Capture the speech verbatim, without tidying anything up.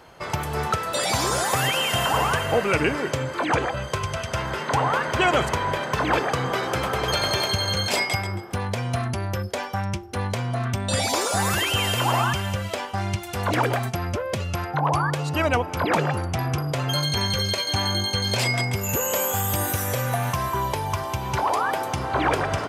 Problemi? Gäreft! Skriveno!